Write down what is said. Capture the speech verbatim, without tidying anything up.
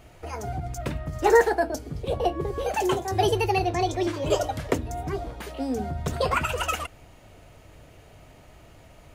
बड़ी शिद्दत से मैंने पाने की कोशिश की।